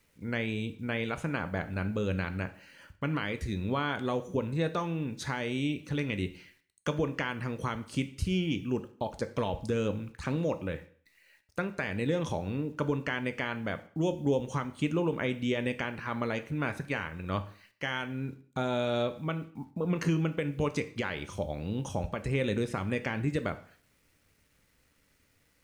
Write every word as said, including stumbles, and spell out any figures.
ในในลักษณะแบบนั้นเบอร์นั้นน่ะมันหมายถึงว่าเราควรที่จะต้องใช้เขาเรียกไงดีกระบวนการทางความคิดที่หลุดออกจากกรอบเดิมทั้งหมดเลยตั้งแต่ในเรื่องของกระบวนการในการแบบรวบรวมความคิดรวบรวมไอเดียในการทำอะไรขึ้นมาสักอย่างหนึ่งเนาะการเอ่อมันมันคือมันเป็นโปรเจกต์ใหญ่ของของประเทศเลยด้วยซ้ำในการที่จะแบบ